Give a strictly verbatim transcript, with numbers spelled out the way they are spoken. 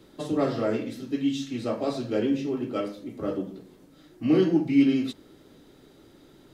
Урожай и стратегические запасы горючего, лекарств и продуктов. Мы убили их.